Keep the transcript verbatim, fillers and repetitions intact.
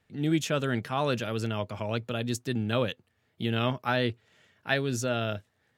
knew each other in college. I was an alcoholic, but I just didn't know it. You know, I, I was, uh,